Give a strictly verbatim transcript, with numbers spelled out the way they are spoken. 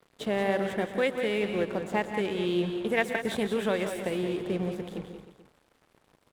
różne płyty, były koncerty i, i teraz faktycznie dużo jest tej, tej muzyki.